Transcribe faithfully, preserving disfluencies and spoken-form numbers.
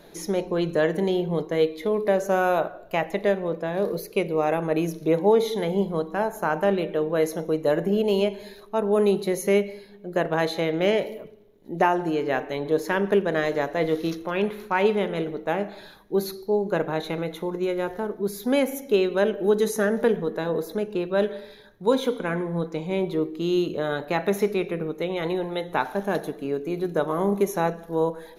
इसमें कोई दर्द नहीं होता, एक छोटा सा कैथेटर होता है, उसके द्वारा मरीज़ बेहोश नहीं होता, सादा लेटा हुआ, इसमें कोई दर्द ही नहीं है, और वो नीचे से गर्भाशय में डाल दिए जाते हैं। जो सैंपल बनाया जाता है जो कि पॉइंट फाइव एम एल होता है, उसको गर्भाशय में छोड़ दिया जाता है, और उसमें केवल वो जो सैंपल होता है उसमें केवल वो शुक्राणु होते हैं जो कि कैपेसिटेटेड होते हैं, यानी उनमें ताकत आ चुकी होती है, जो दवाओं के साथ वो